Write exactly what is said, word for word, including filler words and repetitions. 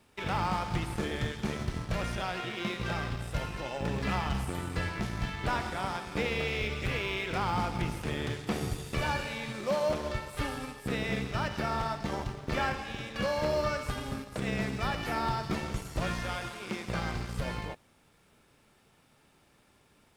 Πισεύει πως αλήναν σοκόλας τα κάνει κρύλα πισεύει Γιαρίλο σουνце γλατζάνο Γιαρίλο σουνце γλατζάνο πως αλήναν σοκόλας